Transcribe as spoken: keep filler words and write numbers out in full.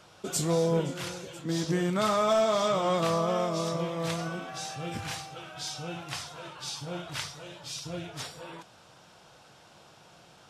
ترومي بنا